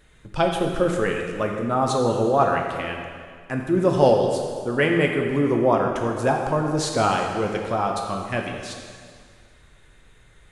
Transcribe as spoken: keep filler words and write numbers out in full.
The pipes were perforated like the nozzle of a watering can, and through the holes, the rainmaker blew the water towards that part of the sky where the clouds hung heaviest.